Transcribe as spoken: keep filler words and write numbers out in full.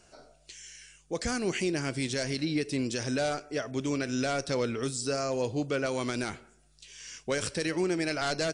وكانوا حينها في جاهلية جهلاء يعبدون اللات والعزى وهبل ومناه، ويخترعون من العادات